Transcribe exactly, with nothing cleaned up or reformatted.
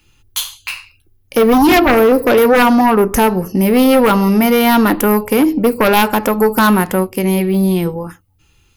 Ebinyeebwa bwe bikolebwamu olutabu ne biyiibwa mu mmere y'amatooke bikola akatogo k'amatooke n'ebinyeebwa.